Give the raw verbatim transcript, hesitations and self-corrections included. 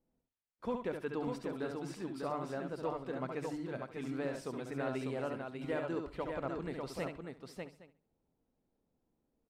Kort efter domstolens beslut så anlände dottern Makasive till Veso med sina allierade, grävde upp kropparna på nytt och sänkte.